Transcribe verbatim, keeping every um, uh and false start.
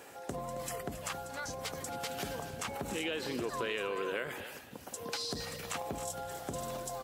You guys can go play it over there.